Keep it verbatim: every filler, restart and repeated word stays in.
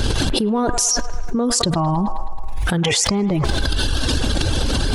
He wants, most of all, understanding.